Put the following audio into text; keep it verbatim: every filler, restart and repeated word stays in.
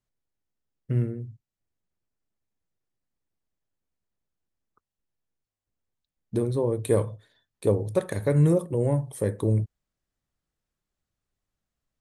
Ừ. Đúng rồi, kiểu kiểu tất cả các nước đúng không phải cùng